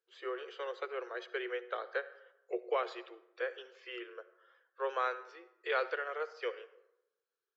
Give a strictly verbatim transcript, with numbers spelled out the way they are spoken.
sono state ormai sperimentate, o quasi tutte, in film, romanzi e altre narrazioni.